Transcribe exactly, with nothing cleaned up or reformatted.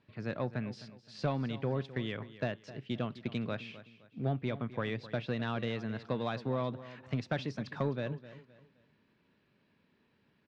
because it opens so many doors for you that if you don't speak English, won't be open for you, especially nowadays in this globalized world. I think especially since COVID.